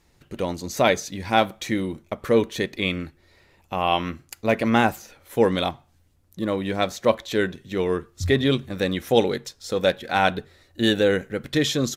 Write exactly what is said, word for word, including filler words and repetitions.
put on some size. You have to approach it in um, like a math formula. You know, you have structured your schedule and then you follow it so that you add either repetitions